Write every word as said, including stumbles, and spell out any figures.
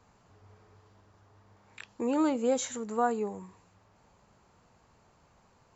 милый вечер вдвоем